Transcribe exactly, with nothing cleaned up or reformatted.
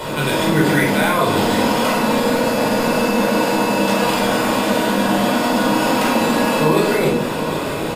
And at two or three thousand. So let's go.